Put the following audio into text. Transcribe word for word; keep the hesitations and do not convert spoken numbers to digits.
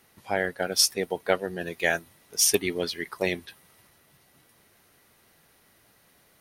Once the Empire got a stable government again, the city was reclaimed.